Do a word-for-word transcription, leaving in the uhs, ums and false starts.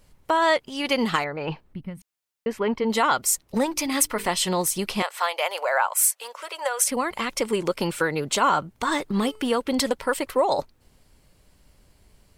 But you didn't hire me because you use LinkedIn Jobs. LinkedIn has professionals you can't find anywhere else, including those who aren't actively looking for a new job, but might be open to the perfect role.